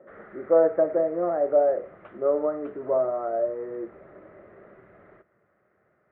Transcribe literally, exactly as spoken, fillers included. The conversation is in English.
Because sometimes, you know, I got no money to buy